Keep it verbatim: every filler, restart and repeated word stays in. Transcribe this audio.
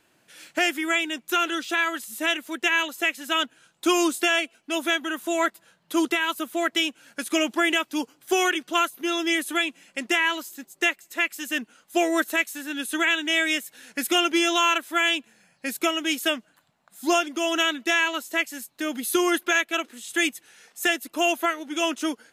Heavy rain and thunder showers is headed for Dallas, Texas on Tuesday, November the fourth, two thousand fourteen. It's going to bring up to forty plus millimeters of rain in Dallas, Texas, and Fort Worth, Texas, and the surrounding areas. It's going to be a lot of rain. It's going to be some flooding going on in Dallas, Texas. There'll be sewers backing up the streets since the cold front will be going through